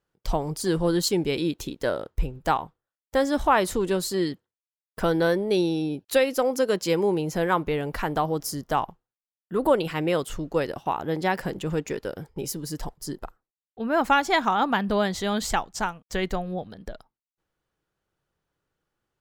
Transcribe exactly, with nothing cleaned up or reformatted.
同志或是性别议题的频道，但是坏处就是可能你追踪这个节目名称让别人看到或知道，如果你还没有出柜的话，人家可能就会觉得你是不是同志吧。我没有发现好像蛮多人是用小账追踪我们的。